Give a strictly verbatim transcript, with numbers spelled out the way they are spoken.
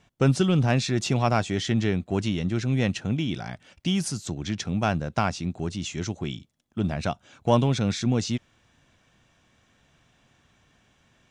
本次论坛是清华大学深圳国际研究生院成立以来第一次组织承办的大型国际学术会议。论坛上，广东省石墨烯